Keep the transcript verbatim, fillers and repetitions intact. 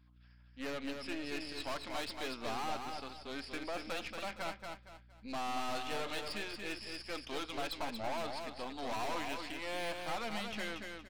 Geralmente esse rock mais pesado, essas coisas tem bastante pra cá. Mas geralmente esses, esses cantores mais famosos que estão no auge, assim, é raramente